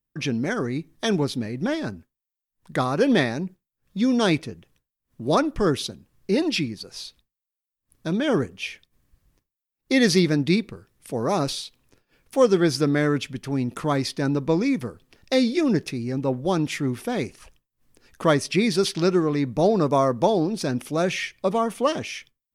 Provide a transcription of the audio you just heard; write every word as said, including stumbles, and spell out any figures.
Virgin Mary and was made man. God and man united, one person in Jesus, a marriage. It is even deeper for us, for there is the marriage between Christ and the believer, a unity in the one true faith. Christ Jesus, literally bone of our bones and flesh of our flesh.